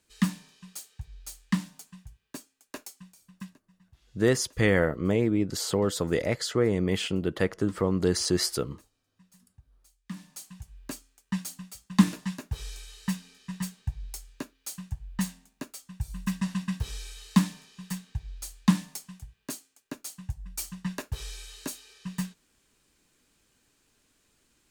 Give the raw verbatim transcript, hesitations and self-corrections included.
This pair may be the source of the X-ray emission detected from this system.